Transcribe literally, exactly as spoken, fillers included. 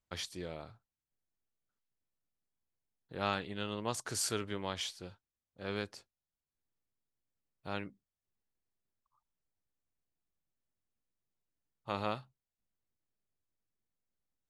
Maçtı ya. Ya inanılmaz kısır bir maçtı. Evet. Yani haha.